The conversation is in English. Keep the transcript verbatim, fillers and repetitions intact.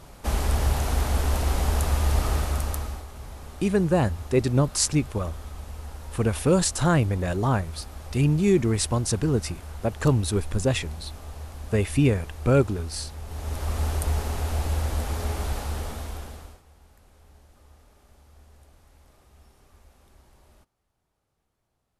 Even then, they did not sleep well. For the first time in their lives, they knew the responsibility that comes with possessions. They feared burglars.